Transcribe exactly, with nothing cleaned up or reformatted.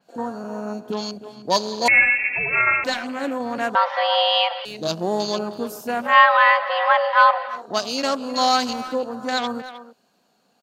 كنتم والله تعملون بصير له ملك السماوات والأرض وإلى الله ترجع